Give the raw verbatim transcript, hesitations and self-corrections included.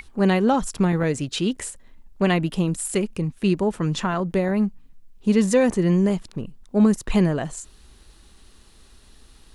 When I lost my rosy cheeks, when I became sick and feeble from childbearing, he deserted and left me, almost penniless.